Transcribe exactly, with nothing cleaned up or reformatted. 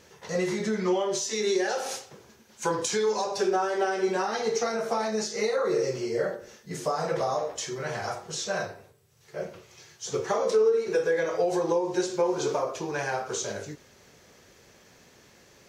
And if you do norm C D F, from two up to nine ninety-nine, you're trying to find this area in here, you find about two point five percent. Okay? So the probability that they're going to overload this boat is about two point five percent. If you